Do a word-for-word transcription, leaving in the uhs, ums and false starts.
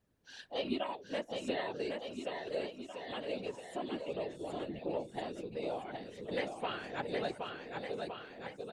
And you don't necessarily, and you don't, you don't, I think it's some people don't want to grow past who they are. And that's fine. I feel like fine. I feel like fine. I feel like